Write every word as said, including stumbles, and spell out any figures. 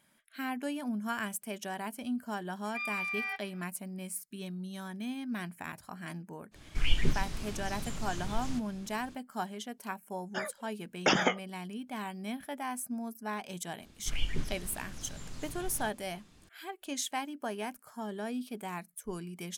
هر دوی اونها از تجارت این کالاها در یک قیمت نسبی میانه منفعت خواهند برد و تجارت کالاها منجر به کاهش تفاوت‌های بین‌المللی در نرخ دستمزد و اجاره میشه. خیلی سخت شد. به طور ساده هر کشوری باید کالایی که در تولیدش